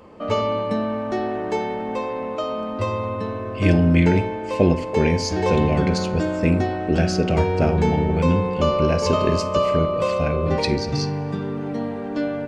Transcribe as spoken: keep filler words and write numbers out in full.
Hail Mary, full of grace, the Lord is with thee. Blessed art thou among women, and blessed is the fruit of thy womb, Jesus.